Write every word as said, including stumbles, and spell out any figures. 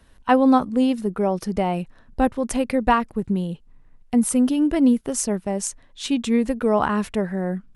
I will not leave the girl today, but will take her back with me." And sinking beneath the surface, she drew the girl after her.